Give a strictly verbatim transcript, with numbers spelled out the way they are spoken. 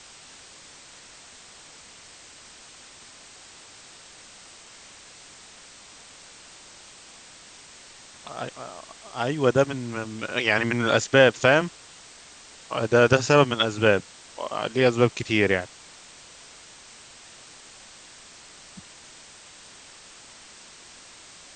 ايوه، ده من من- يعني من الاسباب، فاهم. ده ده سبب من الاسباب. ليه اسباب كتير يعني.